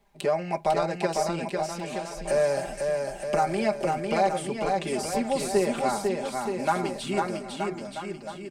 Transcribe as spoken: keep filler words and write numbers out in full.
Que é uma parada que, é uma que, parada assim, que assim, que assim, é, é, é, pra mim é complexo, porque se você errar na medida,